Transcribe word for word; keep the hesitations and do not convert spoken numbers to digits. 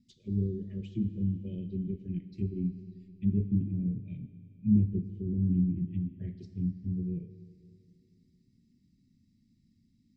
where our students are involved in different activities and different uh, uh, methods for learning and, and practicing some of those.